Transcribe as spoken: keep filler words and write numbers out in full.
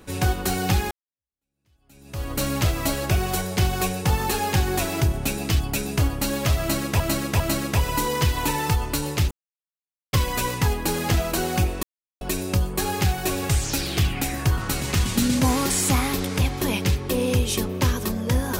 More sac épais et je pars dans l'heure.